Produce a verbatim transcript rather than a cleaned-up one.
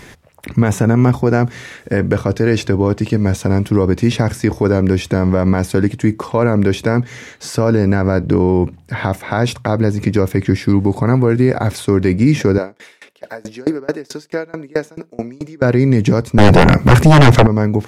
مثلا من خودم به خاطر اشتباهاتی که مثلا تو رابطه شخصی خودم داشتم و مسائلی که توی کارم داشتم، سال نود و هفت هشت قبل از اینکه جا فکر رو شروع بکنم وارد افسردگی شدم که از جایی به بعد احساس کردم دیگه اصلا امیدی برای نجات ندارم. وقتی یه نفر به من گفت